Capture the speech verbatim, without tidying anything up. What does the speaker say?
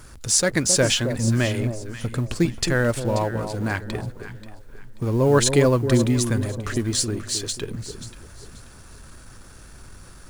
The second session in May, a complete tariff law was enacted, with a lower scale of duties than had previously existed.